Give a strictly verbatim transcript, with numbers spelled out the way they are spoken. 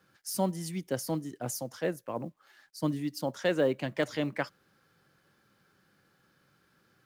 cent dix-huit à cent dix à cent treize pardon, cent dix-huit cent treize avec un quatrième carton